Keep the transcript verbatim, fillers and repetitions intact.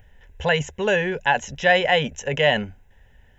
Place blue at J eight again.